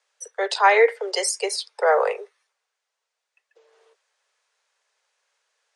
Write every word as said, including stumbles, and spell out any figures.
Retired from discus throwing.